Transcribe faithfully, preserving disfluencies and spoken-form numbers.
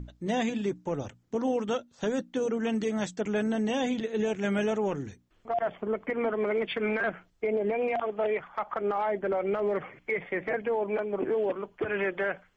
nähillik bolar? Bu urda Sowet döwrü bilen deňeşdirilende nähil ilerlemeler boldy? Garaşdyrlyk ýyllarymyň içinde enilen ýagdaý hakyna aýdylarına bir S S R döwründen bir öwürlük derejede